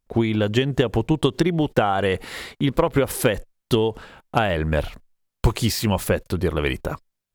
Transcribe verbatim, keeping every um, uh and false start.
cui la gente ha potuto tributare il proprio affetto a Elmer. Pochissimo affetto, a dir la verità.